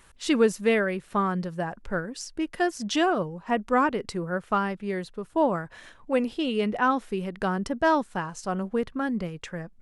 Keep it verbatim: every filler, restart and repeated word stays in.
She was very fond of that purse because Joe had brought it to her five years before when he and Alfie had gone to Belfast on a Whit Monday trip.